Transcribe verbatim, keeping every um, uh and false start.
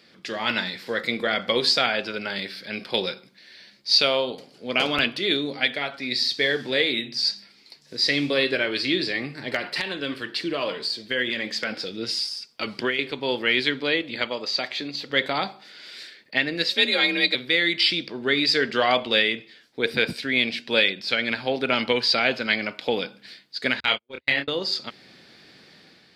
draw knife where I can grab both sides of the knife and pull it. So what I want to do, I got these spare blades, the same blade that I was using. I got ten of them for two dollars, very inexpensive. This is a breakable razor blade. You have all the sections to break off. And in this video, I'm going to make a very cheap razor draw blade with a three inch blade. So I'm going to hold it on both sides and I'm going to pull it. It's going to have wood handles.